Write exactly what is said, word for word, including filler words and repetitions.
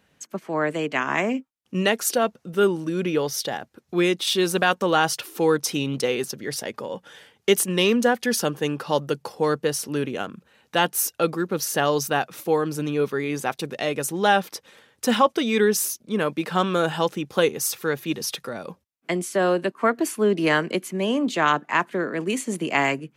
before they die. Next up, the luteal step, which is about the last fourteen days of your cycle. It's named after something called the corpus luteum. That's a group of cells that forms in the ovaries after the egg has left to help the uterus, you know, become a healthy place for a fetus to grow. And so the corpus luteum, its main job after it releases the egg